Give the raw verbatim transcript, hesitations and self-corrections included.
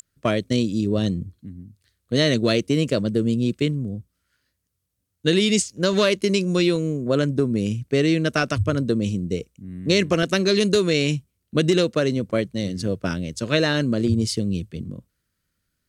part na iiwan. Mm-hmm. Kunyari, nag-whitening ka, madumi ngipin mo. Nalinis, na-whitening mo yung walang dumi, pero yung natatakpan ng dumi, hindi. Mm-hmm. Ngayon, pag natanggal yung dumi, madilaw pa rin yung part na yun. So, pangit. So, kailangan malinis yung ngipin mo.